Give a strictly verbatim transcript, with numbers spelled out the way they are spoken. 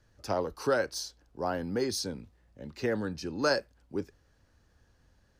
Tyler Kretz, Ryan Mason, and Cameron Gillette with